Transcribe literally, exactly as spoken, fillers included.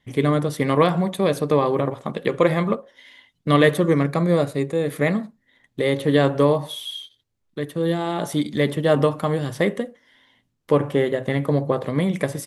kilómetros, si no ruedas mucho, eso te va a durar bastante. Yo, por ejemplo, no le he hecho el primer cambio de aceite de freno, le he hecho ya dos, le he hecho ya, sí, le he hecho ya dos cambios de aceite porque ya tiene como cuatro mil casi